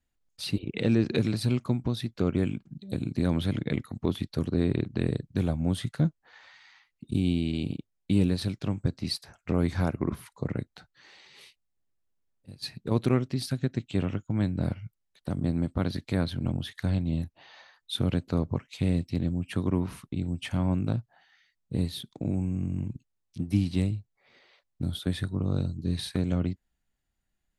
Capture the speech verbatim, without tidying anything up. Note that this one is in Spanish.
Sí, él es, él es el compositor y el, el, digamos, el, el compositor de, de, de la música y, y él es el trompetista, Roy Hargrove, correcto. Ese. Otro artista que te quiero recomendar, que también me parece que hace una música genial, sobre todo porque tiene mucho groove y mucha onda, es un D J, no estoy seguro de dónde es él ahorita.